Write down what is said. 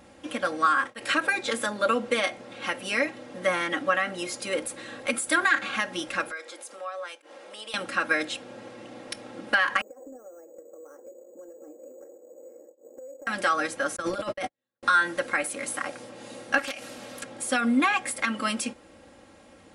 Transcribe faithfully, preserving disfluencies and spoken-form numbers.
I like it a lot. The coverage is a little bit heavier than what I'm used to. It's it's still not heavy coverage. It's more like medium coverage, but I definitely like this a lot. It's one of my favorites. thirty-seven dollars though, so a little bit on the pricier side. Okay, so next I'm going to